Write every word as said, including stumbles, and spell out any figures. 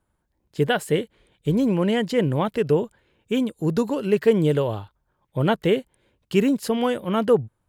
ᱪᱮᱫᱟᱜ ᱥᱮ ᱤᱧᱤᱧ ᱢᱚᱱᱮᱭᱟ ᱡᱮ ᱱᱚᱶᱟ ᱛᱮᱫᱚ ᱤᱧ ᱩᱫᱩᱜᱚᱜ ᱞᱮᱠᱟᱧ ᱧᱮᱞᱚᱜᱼᱟ, ᱚᱱᱟᱛᱮ ᱠᱤᱨᱤᱧ ᱥᱚᱢᱚᱭ ᱚᱱᱟ ᱫᱚ